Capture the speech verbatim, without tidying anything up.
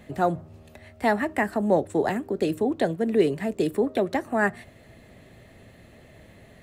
thông. Theo H K không một, vụ án của tỷ phú Trần Vinh Luyện hay tỷ phú Châu Trác Hoa